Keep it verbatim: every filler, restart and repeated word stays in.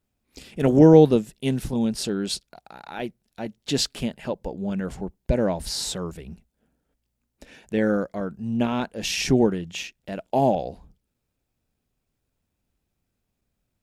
In a world of influencers, I I just can't help but wonder if we're better off serving. There are not a shortage at all